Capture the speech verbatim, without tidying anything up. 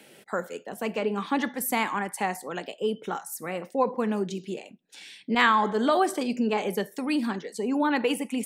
perfect. That's like getting one hundred percent on a test or like an A plus, right? A four point oh G P A. Now, the lowest that you can get is a three hundred. So you want to basically